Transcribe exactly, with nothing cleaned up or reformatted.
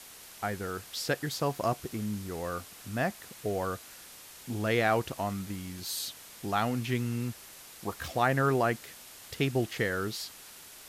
either set yourself up in your mech or lay out on these lounging recliner-like table chairs